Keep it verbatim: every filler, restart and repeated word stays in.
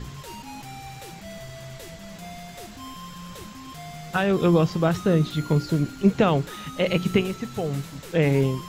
Ah, eu, eu gosto bastante de consumir. Então, é, é que tem esse ponto. É,